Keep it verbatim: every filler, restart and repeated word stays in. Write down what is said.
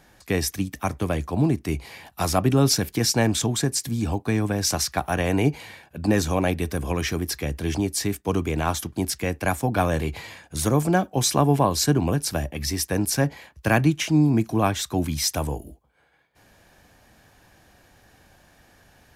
ke street artové komunity a zabydlel se v těsném sousedství hokejové Sazka arény. Dnes ho najdete v Holešovické tržnici v podobě nástupnické trafogalery. Zrovna oslavoval sedm let své existence tradiční mikulášskou výstavou.